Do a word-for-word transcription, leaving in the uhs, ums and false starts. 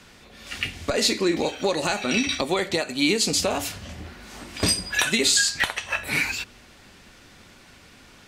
Basically what what'll happen, I've worked out the gears and stuff. This